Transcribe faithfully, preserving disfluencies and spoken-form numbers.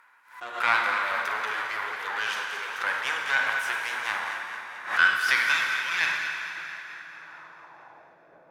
Указанное трудолюбивым и лыжниками тропинка оцепеняла. Там всегда